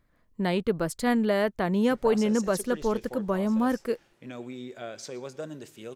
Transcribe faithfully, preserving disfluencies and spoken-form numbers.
Night bus ஸ்டாண்ட்ல தனியா போய் நின்னு பஸ்ல போறதுக்கு பயமா இருக்கு.